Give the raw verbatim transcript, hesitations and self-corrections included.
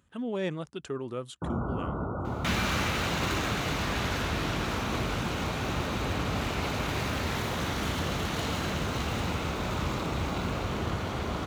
Hem away and let the turtle doves cool down.